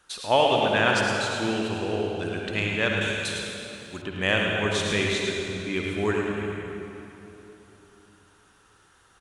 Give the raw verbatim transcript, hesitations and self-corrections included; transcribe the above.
All the monastic schools of old that attained eminence would demand more space than can be afforded here.